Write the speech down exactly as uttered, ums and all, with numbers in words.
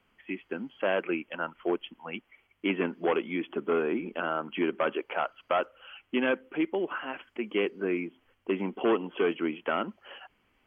system, sadly and unfortunately, isn't what it used to be um, due to budget cuts. But, you know, people have to get these these important surgeries done.